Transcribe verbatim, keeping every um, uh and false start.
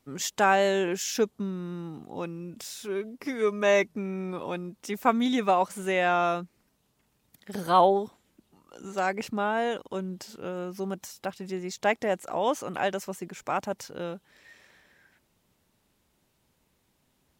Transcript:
Stall schippen und Kühe melken und die Familie war auch sehr rau, sage ich mal, und äh, somit dachte sie, sie steigt da jetzt aus und all das, was sie gespart hat, äh,